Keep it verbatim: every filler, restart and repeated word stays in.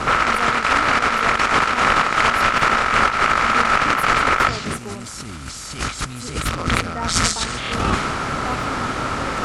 Six music.